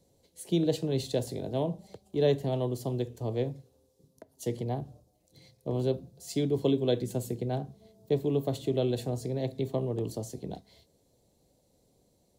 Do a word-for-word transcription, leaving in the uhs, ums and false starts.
Skin রিলেশনের history আছে কিনা, যেমন ইরাইথেমানোডুসাম দেখতে হবে আছে কিনা, তারপর হচ্ছে সিউডোফলিকুলাইটিস আছে কিনা, পেপুলোপাস্টিউলার রিলেশন আছে কিনা, অ্যাক্টিনিফর্ম নোডিউলস আছে কিনা।